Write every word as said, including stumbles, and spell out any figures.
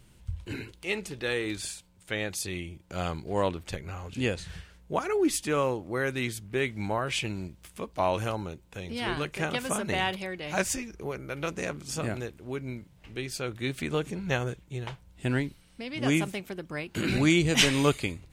in today's fancy um, world of technology, yes, why do we still wear these big Martian football helmet things? Yeah, we look kind of funny. Give us a bad hair day. I see. Don't they have something yeah. that wouldn't be so goofy looking now that, you know? Henry? Maybe that's something for the break. We have been looking